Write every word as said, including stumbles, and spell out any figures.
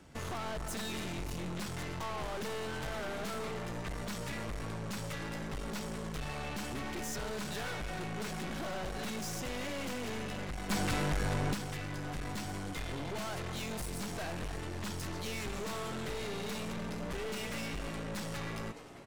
Hard to leave you all alone. We get so drunk that we can hardly see. What use is that to you or me, baby?